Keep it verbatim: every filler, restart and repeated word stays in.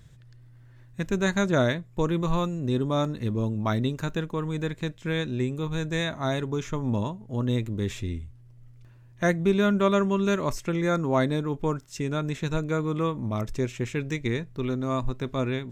এতে দেখা যায় পরিবহন, নির্মাণ এবং মাইনিং খাতের কর্মীদের ক্ষেত্রে লিঙ্গভেদে আয়ের বৈষম্য অনেক বেশি। এক বিলিয়ন ডলার মূল্যের অস্ট্রেলিয়ান ওয়াইনের উপর চীনা নিষেধাজ্ঞাগুলো মার্চের শেষের দিকে তুলে নেওয়া হতে পারে